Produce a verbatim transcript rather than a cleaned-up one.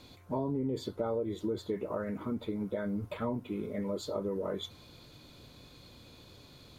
All municipalities listed are in Huntingdon County unless otherwise.